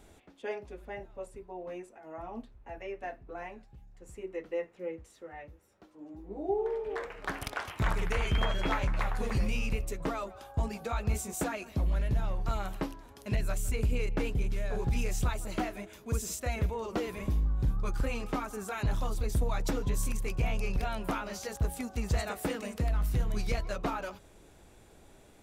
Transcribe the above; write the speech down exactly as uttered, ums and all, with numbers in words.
trying to find possible ways around. Are they that blind to see the death rates rise? Ooh. How could they ignore the light when we need it to grow? Only darkness in sight. I wanna know. Uh, and as I sit here thinking, yeah, it would be a slice of heaven with sustainable living. But clean process, design a whole space for our children. Cease the gang and gun violence. Just a few things that I'm feeling. We at the bottom.